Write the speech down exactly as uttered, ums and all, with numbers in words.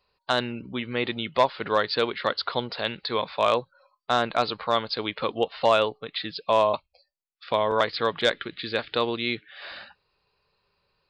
and we've made a new buffered writer which writes content to our file, and as a parameter we put what file, which is our file writer object, which is F W.